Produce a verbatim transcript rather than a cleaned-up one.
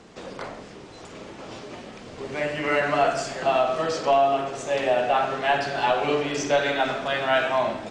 Well, thank you very much. Uh, first of all, I'd like to say, uh, Doctor Matchin, I will be studying on the plane ride home.